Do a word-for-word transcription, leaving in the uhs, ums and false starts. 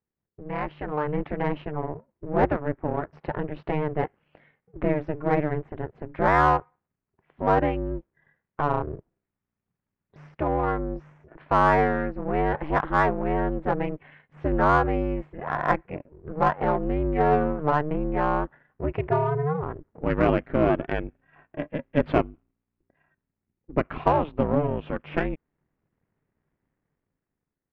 national and international weather reports to understand that there's a greater incidence of drought, flooding, um, storms, fires, wind, high winds, I mean, tsunamis, I, I, El Nino, La Nina. We could go on and on. We really could, and it, it's a, because the rules are changing.